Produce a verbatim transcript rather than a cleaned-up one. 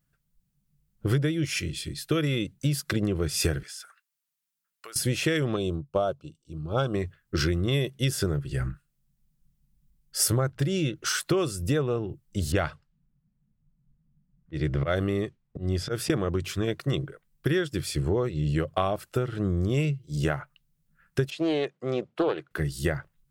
Выдающиеся истории искреннего сервиса. Посвящаю моим папе и маме, жене и сыновьям. Смотри, что сделал я. Перед вами не совсем обычная книга. Прежде всего, ее автор не я. Точнее, не только я.